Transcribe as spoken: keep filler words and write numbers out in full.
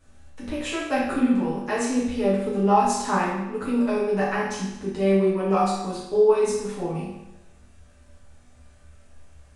The picture of that Kulubong as he appeared for the last time, looking over the antique the day we were lost, was always before me.